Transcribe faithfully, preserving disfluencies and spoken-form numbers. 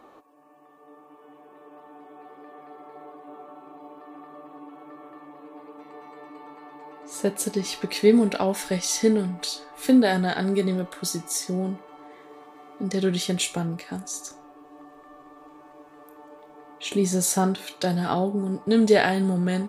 Setze dich bequem und aufrecht hin und finde eine angenehme Position, in der du dich entspannen kannst. Schließe sanft deine Augen und nimm dir einen Moment,